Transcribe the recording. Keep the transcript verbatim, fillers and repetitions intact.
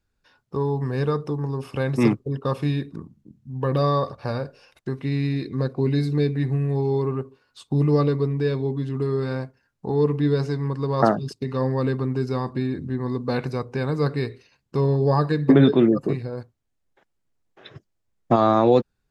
तो मेरा तो मतलब फ्रेंड हम्म। सर्कल काफी बड़ा है, क्योंकि मैं कॉलेज में भी हूँ और स्कूल वाले बंदे हैं वो भी जुड़े हुए हैं। और भी वैसे मतलब हाँ, आसपास के गांव वाले बंदे जहाँ पे भी मतलब बैठ जाते हैं ना जाके, तो वहाँ के बंदे भी बिल्कुल बिल्कुल। काफी है। हाँ, वो